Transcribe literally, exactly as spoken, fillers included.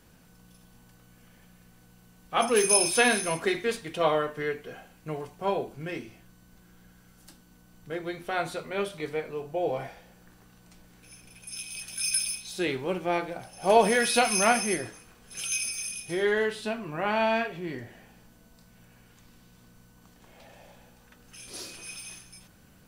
I believe old Santa's gonna keep his guitar up here at the North Pole with me. Maybe we can find something else to give that little boy. Let's see, what have I got? Oh, here's something right here. Here's something right here.